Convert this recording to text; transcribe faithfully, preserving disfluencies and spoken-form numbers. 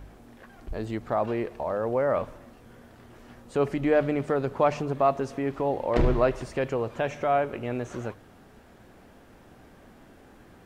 as you probably are aware of. So if you do have any further questions about this vehicle or would like to schedule a test drive, again, this is a